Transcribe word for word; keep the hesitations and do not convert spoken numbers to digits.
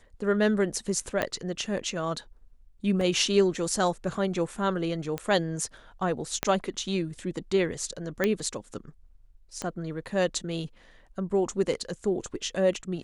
the remembrance of his threat in the churchyard. You may shield yourself behind your family and your friends. I will strike at you through the dearest and the bravest of them, suddenly recurred to me, and brought with it a thought which urged me